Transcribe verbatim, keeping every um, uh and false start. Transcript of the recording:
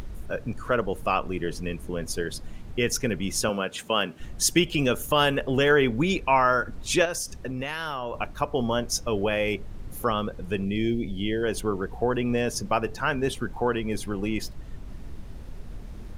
uh, incredible thought leaders and influencers. It's going to be so much fun. Speaking of fun, Larry, we are just now a couple months away from the new year as we're recording this. And by the time this recording is released,